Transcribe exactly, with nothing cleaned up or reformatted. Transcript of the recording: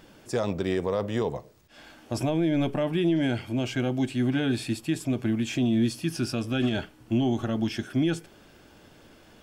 Андрея Воробьева. Основными направлениями в нашей работе являлись, естественно, привлечение инвестиций, создание новых рабочих мест.